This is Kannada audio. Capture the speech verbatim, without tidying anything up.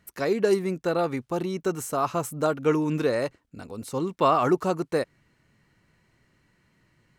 ಸ್ಕೈಡೈವಿಂಗ್ ಥರ ವಿಪರೀತದ್ ಸಾಹಸ್ದಾಟ್ಗಳೂಂದ್ರೆ ನಂಗೊಂದ್ ಸ್ವಲ್ಪ ಅಳುಕಾಗುತ್ತೆ.